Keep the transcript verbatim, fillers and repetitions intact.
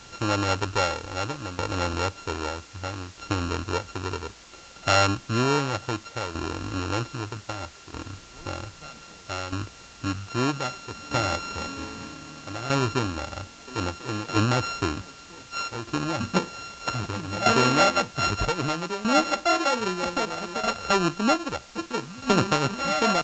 from any other day, and I don't remember what the name of the episode was, I haven't tuned in to watch a bit of it. Um, you were in a hotel room, and you went into the bathroom, right, and you drew back the shower curtain, and I was in there, in, a, in, in my seat, taking that. I don't remember doing that. I don't remember doing that. I would remember that.